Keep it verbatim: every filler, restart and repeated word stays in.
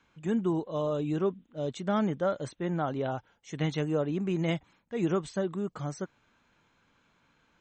jundu Europe chidani da Spain nalia shuden chagi or yimbi ne da Europe sargu khansa